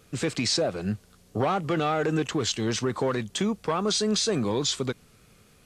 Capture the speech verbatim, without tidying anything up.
fifty-seven, Rod Bernard and the Twisters recorded two promising singles for the